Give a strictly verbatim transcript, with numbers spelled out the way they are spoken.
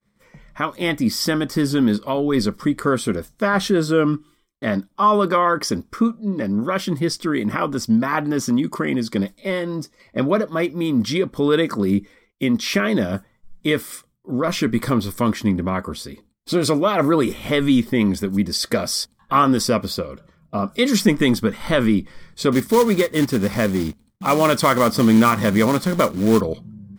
how anti-Semitism is always a precursor to fascism, and oligarchs and Putin and Russian history, and how this madness in Ukraine is going to end, and what it might mean geopolitically in China if Russia becomes a functioning democracy. So there's a lot of really heavy things that we discuss on this episode. Um, interesting things, but heavy. So before we get into the heavy, I want to talk about something not heavy. I want to talk about Wordle.